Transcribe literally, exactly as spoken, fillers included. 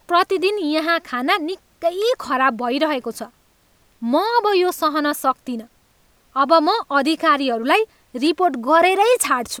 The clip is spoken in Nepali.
प्रतिदिन यहाँ खाना निकै खराब भइरहेको छ। म अब यो सहन सक्तिनँ। अब म अधिकारीहरूलाई रिपोर्ट गरेरै छाड्छु।